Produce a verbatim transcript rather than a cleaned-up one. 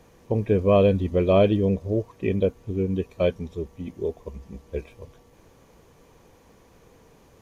Punkte waren die Beleidigung hochstehender Persönlichkeiten sowie Urkundenfälschung.